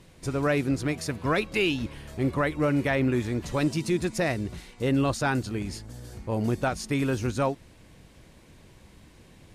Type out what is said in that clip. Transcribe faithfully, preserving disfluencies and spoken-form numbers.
To the Ravens' mix of great D and great run game, losing twenty-two to ten in Los Angeles. On with that Steelers result.